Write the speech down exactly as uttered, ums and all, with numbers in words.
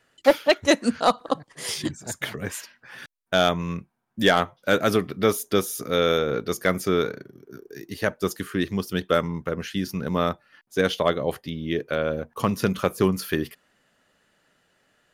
Genau. Jesus Christ. Ähm, ja, also das, das, äh, das Ganze, ich habe das Gefühl, ich musste mich beim, beim Schießen immer sehr stark auf die äh, Konzentrationsfähigkeit